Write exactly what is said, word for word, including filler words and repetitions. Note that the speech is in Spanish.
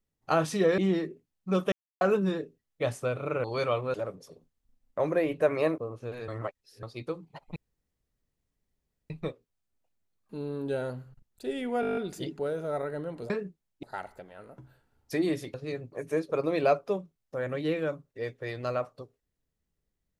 Así es, y no tengo ganas de, de hacer Uber o algo de claro, sí. Hombre, y también, entonces, me imagino, ¿sí tú? Mm, ya. Sí, igual si Y, puedes agarrar camión, pues agarrar camión, ¿no? sí, sí, sí, estoy esperando mi laptop, todavía no llega, eh, pedí una laptop.